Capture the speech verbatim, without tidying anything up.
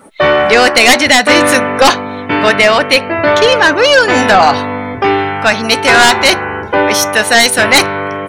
両手がじだずいつっご。ごでおてっきまぐゆんど。こひねてわて。うしとさいそね。